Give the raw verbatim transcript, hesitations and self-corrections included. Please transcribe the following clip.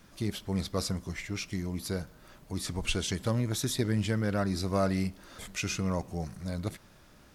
Kiej wspólnie z Placem Kościuszki i ulicę, ulicy Poprzecznej. Tą inwestycję będziemy realizowali w przyszłym roku. Do